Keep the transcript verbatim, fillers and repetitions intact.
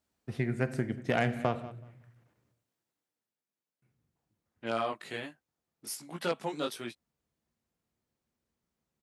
Welche Gesetze gibt die einfach? Ja, okay. Das ist ein guter Punkt natürlich.